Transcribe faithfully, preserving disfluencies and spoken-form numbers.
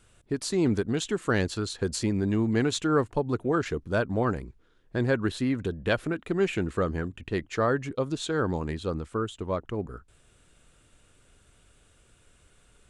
It seemed that Mister Francis had seen the new minister of public worship that morning, and had received a definite commission from him to take charge of the ceremonies on the first of October.